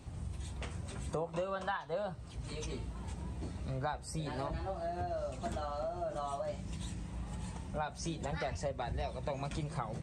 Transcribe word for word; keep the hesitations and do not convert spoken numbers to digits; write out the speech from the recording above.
โต๊ะเด้อวันได้เด้อลาบซีดเนาะเออคนรอรอไว้ลาบซีดหลังจากใส่บาตรแล้วก็ต้องมากินข้าว